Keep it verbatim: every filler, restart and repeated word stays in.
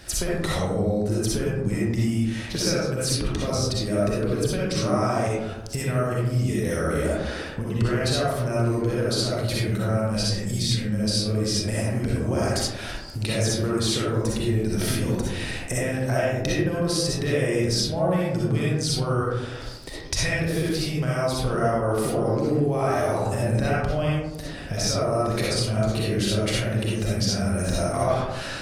It's been cold, it's been windy, just hasn't been super pleasant to be out there, but it's been dry in our immediate area. When you branch out from that a little bit, I was talking to an agronomist in eastern Minnesota. He said, man, we've been wet. You guys have really struggled to get into the field. And I did notice today, this morning, the winds were ten to fifteen miles per hour for a little while. And at that point, I saw a lot of the custom applicators, so I was trying to get things done. And I thought, oh,